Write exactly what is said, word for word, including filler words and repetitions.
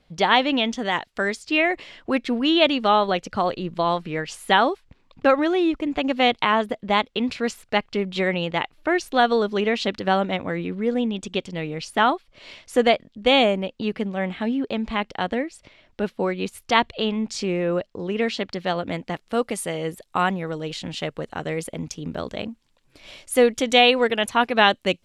diving into that first year, which we at Evolve like to call Evolve Yourself. But really, you can think of it as that introspective journey, that first level of leadership development where you really need to get to know yourself so that then you can learn how you impact others before you step into leadership development that focuses on your relationship with others and team building. So today we're going to talk about the